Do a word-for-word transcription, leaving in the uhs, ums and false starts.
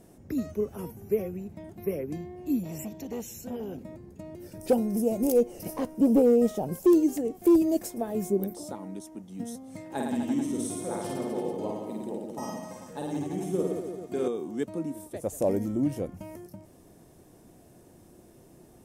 People are very, very easy to discern. Strong D N A activation, Phoenix Rising. When sound is produced and you use the splash of a rock into a pond and you use the, the ripple effect. It's a solid illusion.